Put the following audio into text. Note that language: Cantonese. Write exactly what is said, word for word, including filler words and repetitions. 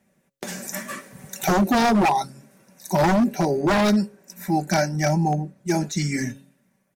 土瓜灣港島灣附近有無幼稚園